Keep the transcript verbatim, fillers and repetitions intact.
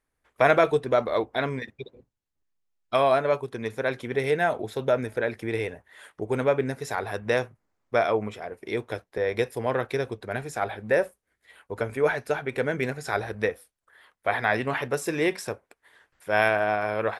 فانا بقى كنت بقى, بقى انا من الفرقة- اه انا بقى كنت من الفرقه الكبيره هنا، وصوت بقى من الفرقه الكبيره هنا. وكنا بقى بننافس على الهداف بقى ومش عارف ايه. وكانت جت في مره كده كنت بنافس على الهداف، وكان في واحد صاحبي كمان بينافس على الهداف، فاحنا عايزين واحد بس اللي يكسب. فرحت